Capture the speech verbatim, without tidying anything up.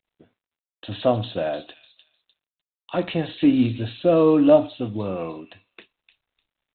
To sunset, I can see the soul of the world.